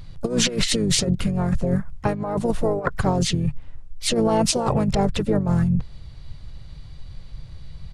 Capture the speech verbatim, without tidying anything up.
"O Jesu," said King Arthur, "I marvel for what cause ye, Sir Launcelot, went out of your mind."